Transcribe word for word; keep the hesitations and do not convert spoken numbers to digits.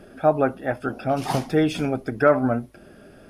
public after consultation with the government